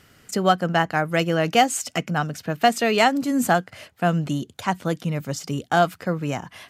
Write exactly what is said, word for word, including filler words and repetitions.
To welcome back our regular guest, economics professor Yang Jun-seok from the Catholic University of Korea.